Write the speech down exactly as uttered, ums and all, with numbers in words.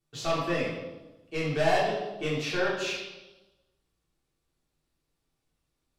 something. In bed, in church,